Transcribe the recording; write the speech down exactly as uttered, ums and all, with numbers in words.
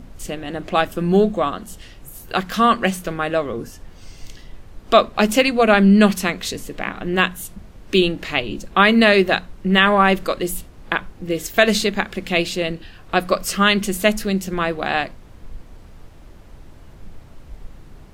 him and apply for more grants. I can't rest on my laurels. But I tell you what I'm not anxious about, and that's being paid. I know that now I've got this uh, this fellowship application, I've got time to settle into my work.